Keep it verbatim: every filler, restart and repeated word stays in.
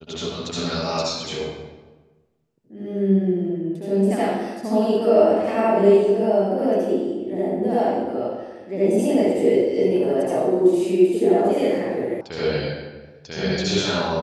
就能真正让他成就？嗯，就你想从一个他为了一个个体人的一个人性的这那个角度去去了解他这个人。对，对，就像